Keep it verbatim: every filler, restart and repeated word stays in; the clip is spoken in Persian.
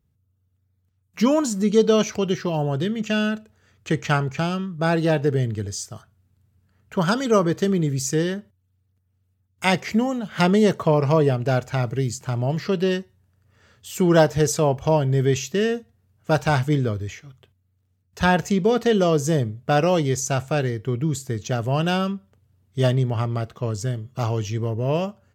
جونز دیگه داشت خودشو آماده میکرد که کم کم برگرده به انگلستان. تو همین رابطه می نویسه اکنون همه کارهایم در تبریز تمام شده، صورت حسابها نوشته و تحویل داده شد. ترتیبات لازم برای سفر دو دوست جوانم یعنی محمد کاظم و حاجی بابا